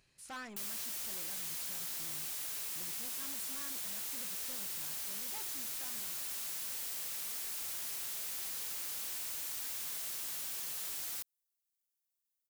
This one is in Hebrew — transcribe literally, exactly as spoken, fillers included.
פיי ממש התקללה וביקרה רצוני, ולפני כמה זמן הלכתי לבקר אותה, כי אני יודעת שהיא שמה.